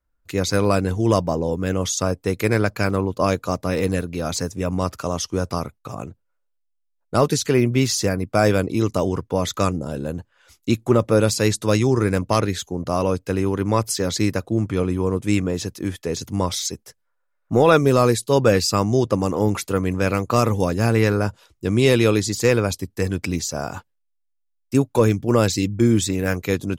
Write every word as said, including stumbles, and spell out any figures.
ja sellainen hulabalo menossa, ettei kenelläkään ollut aikaa tai energiaa setviä matkalaskuja tarkkaan. Nautiskelin bissiäni päivän iltaurpoa skannaillen. Ikkunapöydässä istuva Jurrinen pariskunta aloitteli juuri matsia siitä, kumpi oli juonut viimeiset yhteiset massit. Molemmilla oli stobeissaan muutaman Ångströmin verran karhua jäljellä, ja mieli olisi selvästi tehnyt lisää. Tiukkoihin punaisiin byysiin änkeytynyt